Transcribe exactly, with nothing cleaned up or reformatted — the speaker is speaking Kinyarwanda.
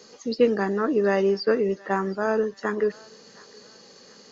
by'ingano, ibarizo, ibitambaro cyangwa ibikoresho bitandukanye.